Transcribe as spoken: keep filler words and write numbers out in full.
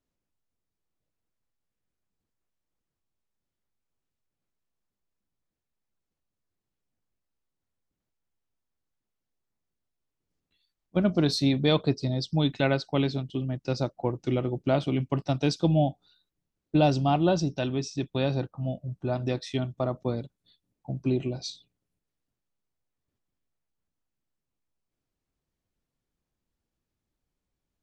Bueno, pero sí veo que tienes muy claras cuáles son tus metas a corto y largo plazo. Lo importante es como plasmarlas y tal vez si se puede hacer como un plan de acción para poder cumplirlas.